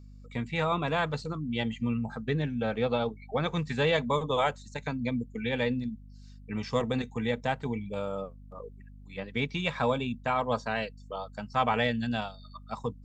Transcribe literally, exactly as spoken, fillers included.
كان فيها اه ملاعب، بس انا يعني مش من محبين الرياضه قوي. وانا كنت زيك برضه قاعد في سكن جنب الكليه، لان المشوار بين الكليه بتاعتي وال يعني بيتي حوالي بتاع اربع ساعات، فكان صعب عليا ان انا اخد